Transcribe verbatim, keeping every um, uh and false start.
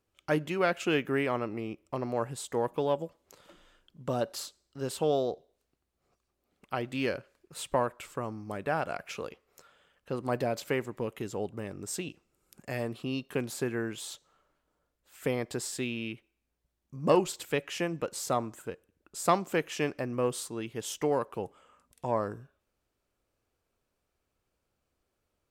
I do actually agree on a me on a more historical level, but this whole idea sparked from my dad, actually, because my dad's favorite book is Old Man and the Sea, and he considers fantasy most fiction, but some fi- some fiction and mostly historical are